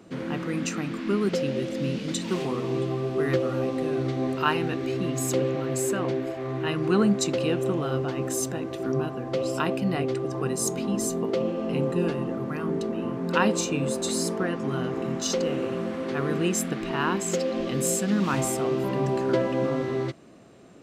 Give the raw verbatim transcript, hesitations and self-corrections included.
I bring tranquility with me into the world wherever I go. I am at peace with myself. I am willing to give the love I expect from others. I connect with what is peaceful and good around me. I choose to spread love each day. I release the past and center myself in the current moment.